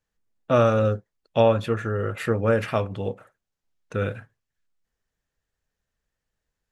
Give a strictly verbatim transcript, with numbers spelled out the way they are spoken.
呃，哦，就是是我也差不多，对。